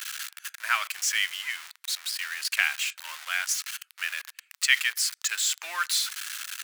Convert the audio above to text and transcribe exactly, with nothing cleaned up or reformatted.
and how it can save you some serious cash on last-minute tickets to sports.